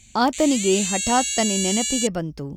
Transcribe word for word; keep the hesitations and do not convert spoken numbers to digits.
ಆತನಿಗೆ ಹಠಾತ್ತನೆ ನೆನಪಿಗೆ ಬಂತು.